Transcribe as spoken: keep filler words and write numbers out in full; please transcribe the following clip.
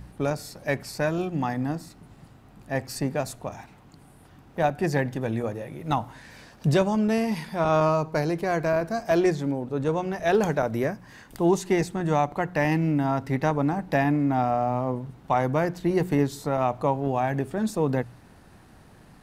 Plus x L minus x सी का square, ये आपकी z की वैल्यू आ जाएगी। नाउ जब हमने आ, पहले क्या हटाया था, l इज़ रिमूव, तो जब हमने l हटा दिया तो उस केस में जो आपका tan थीटा बना, tan पाई बाय थ्री, या फेस आपका वो आया डिफरेंस, सो दैट